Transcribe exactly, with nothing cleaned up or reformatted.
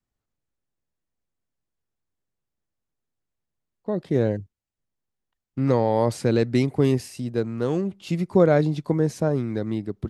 Qual que é? Nossa, ela é bem conhecida. Não tive coragem de começar ainda, amiga,